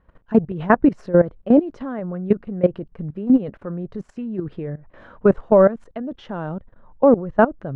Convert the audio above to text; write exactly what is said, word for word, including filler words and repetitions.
I'd be happy, sir, at any time when you can make it convenient for me to see you here, with Horace and the child, or without them.